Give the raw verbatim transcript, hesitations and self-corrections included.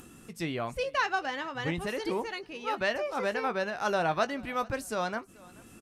Inizio io. Sì, dai, va bene, va bene. Vuoi iniziare tu? Anche io. Va bene, sì, va sì, bene, sì. va bene. Allora, vado in prima persona.